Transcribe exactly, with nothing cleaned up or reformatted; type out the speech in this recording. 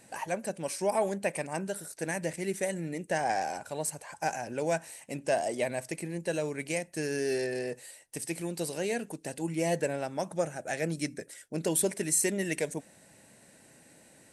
الاحلام كانت مشروعه، وانت كان عندك اقتناع داخلي فعلا ان انت خلاص هتحققها. اللي هو انت يعني افتكر ان انت لو رجعت آه، تفتكر وانت صغير كنت هتقول يا ده انا لما اكبر هبقى غني جدا، وانت وصلت للسن اللي كان في